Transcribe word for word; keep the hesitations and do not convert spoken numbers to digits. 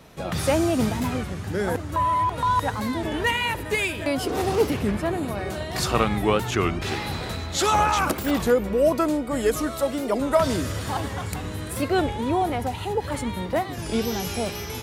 센 얘기인데 하나 해도 될까요? 네. 안 들어요. 식구들이 괜찮은 거예요. 사랑과 전쟁, 사라짐. 이 제 모든 그 예술적인 영감이 지금 이혼해서 행복하신 분들 이분한테